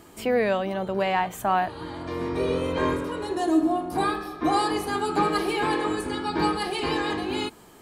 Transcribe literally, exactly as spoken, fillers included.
Serial, you know, the way I saw it.